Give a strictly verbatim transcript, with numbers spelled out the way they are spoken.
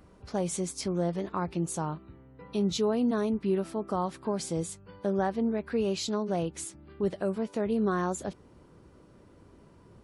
Places to live in Arkansas. Enjoy nine beautiful golf courses, eleven recreational lakes, with over thirty miles of